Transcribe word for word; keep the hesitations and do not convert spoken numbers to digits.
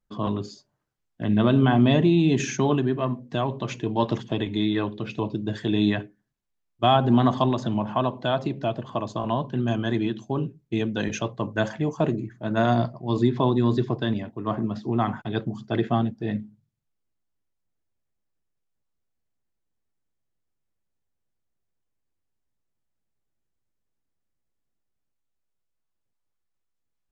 خالص. إنما المعماري الشغل بيبقى بتاعه التشطيبات الخارجية والتشطيبات الداخلية. بعد ما أنا أخلص المرحلة بتاعتي بتاعت الخرسانات، المعماري بيدخل بيبدأ يشطب داخلي وخارجي، فده وظيفة ودي وظيفة تانية، كل واحد مسؤول عن حاجات مختلفة عن التاني.